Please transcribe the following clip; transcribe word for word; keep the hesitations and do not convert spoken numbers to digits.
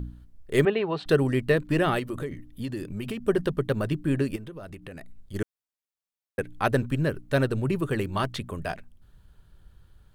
Emily oyster உள்ளிட்ட பிற ஆய்வுகள் இது மிகைப்படுத்தப்பட்ட மதிப்பீடு என்று வாதிட்டன, இருப்பினும் அதன் பின்னர் தனது முடிவுகளை மாற்றிக் கொண்டார்.